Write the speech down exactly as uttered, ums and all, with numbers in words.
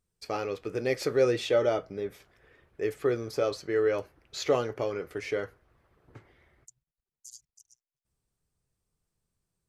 finals. But the Knicks have really showed up, and they've they've proven themselves to be a real strong opponent for sure.